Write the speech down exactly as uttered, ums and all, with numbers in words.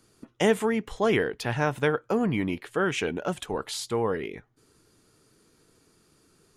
every player to have their own unique version of Torque's story.